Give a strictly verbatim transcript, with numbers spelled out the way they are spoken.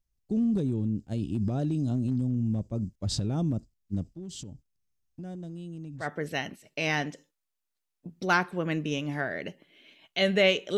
Kung gayon ay ibaling ang inyong mapagpasalamat na puso na nanginginig represents and Black women being heard. And they